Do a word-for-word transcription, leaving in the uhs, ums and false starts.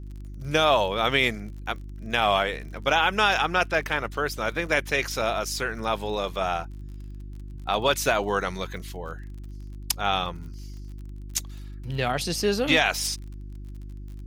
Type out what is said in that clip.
No, I mean, I'm, no, I. But I'm not. I'm not that kind of person. I think that takes a, a certain level of. Uh, uh, what's that word I'm looking for? Um, Narcissism. Yes.